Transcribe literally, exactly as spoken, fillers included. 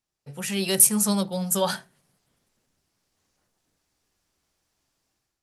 不是一个轻松的工作。